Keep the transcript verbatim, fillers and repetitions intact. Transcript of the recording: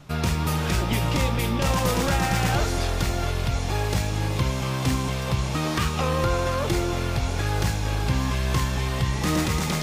You give me no rest.